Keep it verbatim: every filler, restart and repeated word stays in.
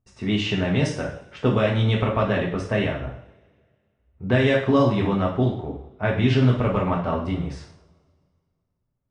вещи на место, чтобы они не пропадали постоянно. Да я клал его на полку, обиженно пробормотал Денис.